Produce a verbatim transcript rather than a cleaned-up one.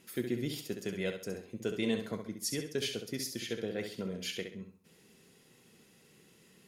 für gewichtete Werte, hinter denen komplizierte statistische Berechnungen stecken.